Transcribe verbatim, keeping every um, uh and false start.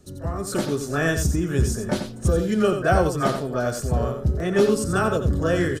Sponsor was Lance Stephenson, so you know that was not gonna last long, and it was not a player